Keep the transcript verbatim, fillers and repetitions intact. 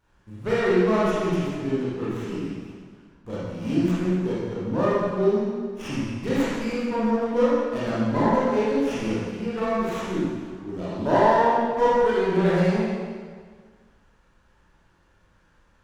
very much interested in the perfume, but the instant that the mud blew, she disappeared from her work, and a moment later she appeared on the street with a long portrait in her hand.